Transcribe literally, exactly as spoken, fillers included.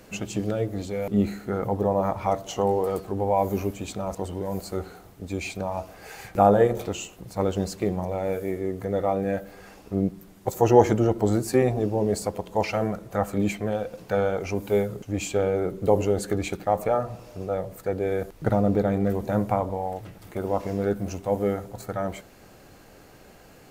przeciwnej, gdzie ich obrona Hard Show próbowała wyrzucić na kozłujących gdzieś na dalej, też zależnie z kim, ale generalnie otworzyło się dużo pozycji, nie było miejsca pod koszem, trafiliśmy te rzuty. Oczywiście dobrze jest, kiedy się trafia, wtedy gra nabiera innego tempa, bo kiedy łapiemy rytm rzutowy, otwierają się